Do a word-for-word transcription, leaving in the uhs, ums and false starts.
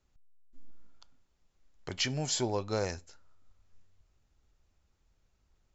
почему все лагает